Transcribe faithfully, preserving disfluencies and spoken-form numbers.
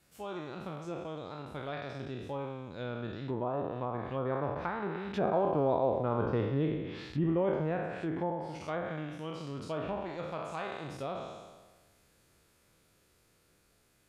Folgen, Anfang dieser Folge an, vergleicht das mit den Folgen äh, mit Ingo Wald und Marvin Knoll. Wir haben noch keine gute Outdoor-Aufnahmetechnik. Liebe Leute, herzlich willkommen zu Streifendienst neunzehnhundertzzwei. Ich hoffe, ihr verzeiht uns das.